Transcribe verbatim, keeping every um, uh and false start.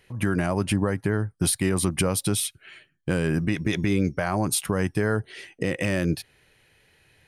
your analogy right there, the scales of justice uh, be, be, being balanced right there. And